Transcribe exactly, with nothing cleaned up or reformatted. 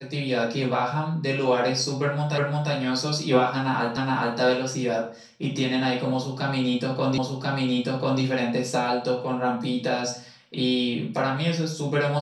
actividad que bajan de lugares súper montañosos y bajan a alta, a alta velocidad y tienen ahí como sus caminitos con, como sus caminitos con diferentes saltos, con rampitas y para mí eso es súper emocionante.